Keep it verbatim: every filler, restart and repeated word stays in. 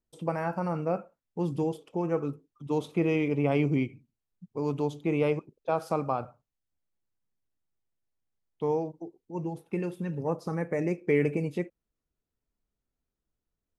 बनाया था ना अंदर, उस दोस्त को जब दोस्त की रि- रिहाई हुई, वो दोस्त की रिहाई हुई पचास साल बाद, तो वो वो दोस्त के लिए उसने बहुत समय पहले एक पेड़ के नीचे